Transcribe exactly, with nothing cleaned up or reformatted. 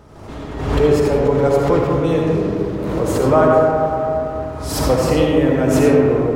То есть, как бы Господь умеет посылать спасение на землю